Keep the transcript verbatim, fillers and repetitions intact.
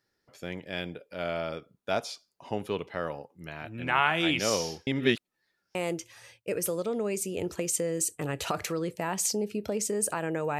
thing. And uh, that's Home Field Apparel, Matt. And nice. I know. And it was a little noisy in places, and I talked really fast in a few places. I don't know why.